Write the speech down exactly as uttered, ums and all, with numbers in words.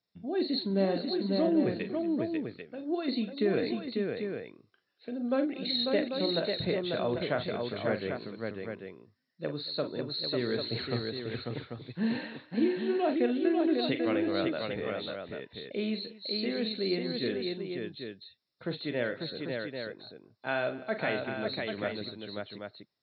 What is this man? What is wrong with it? Wrong with it? What is he doing? What is he doing? From the moment he stepped on that pitch at Old Trafford for Reading, there was something seriously wrong. He looked like a lunatic running around that pitch. He's seriously injured. Christian Eriksen. Um, okay, uh, okay, dramatic, dramatic, dramatic